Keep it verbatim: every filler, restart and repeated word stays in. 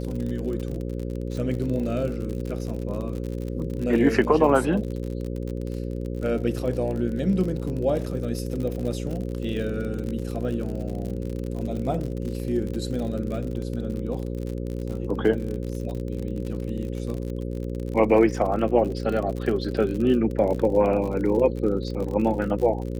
son numéro et tout. C'est un mec de mon âge, hyper sympa. Et lui, il fait quoi dans la vie ? euh, bah, Il travaille dans le même domaine que moi, il travaille dans les systèmes d'information, et, euh, mais il travaille en, en Allemagne. Il fait deux semaines en Allemagne, deux semaines à New York. C'est un rythme okay. bizarre, mais il est bien payé et tout ça. Ouais, bah oui, ça n'a rien à voir. Le salaire après aux États-Unis, nous par rapport à, à l'Europe, ça n'a vraiment rien à voir.